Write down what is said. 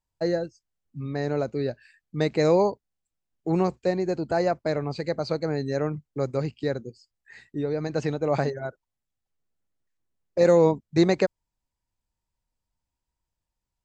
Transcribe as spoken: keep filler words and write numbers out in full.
tallas, menos la tuya. Me quedó unos tenis de tu talla, pero no sé qué pasó que me vinieron los dos izquierdos. Y obviamente así no te los vas a llevar. Pero dime qué